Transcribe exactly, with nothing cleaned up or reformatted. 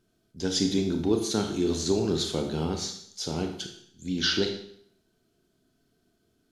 Dass sie den Geburtstag ihres Sohnes vergaß, zeigt, wie schlecht